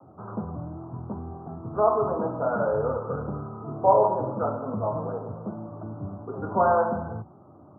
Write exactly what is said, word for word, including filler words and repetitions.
properly mix our aorta first, follow the instructions on the label, which require